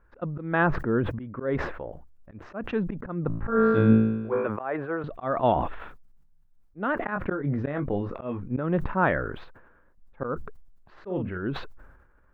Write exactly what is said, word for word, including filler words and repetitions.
of the maskers be graceful, and such as become the person when the visors are off, not after examples of known attires, Turk, soldiers,